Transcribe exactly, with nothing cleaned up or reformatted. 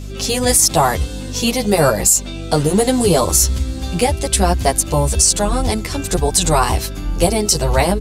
keyless start, heated mirrors, aluminum wheels. Get the truck that's both strong and comfortable to drive. Get into the Ram